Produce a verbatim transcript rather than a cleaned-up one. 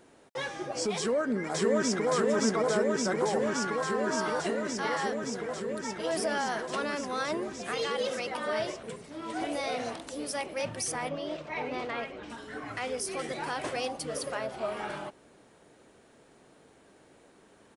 So Jordan, I Jordan scored. Jordan scored. Jordan scored. Jordan scored. Jordan scored. Jordan scored. It was a one-on-one. I got a breakaway, and then he was like right beside me, and then I, I just hold the puck right into his five hole.